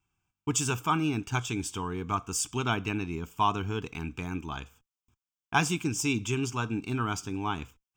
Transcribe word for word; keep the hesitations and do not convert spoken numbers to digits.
which is a funny and touching story about the split identity of fatherhood and band life. As you can see, Jim's led an interesting life,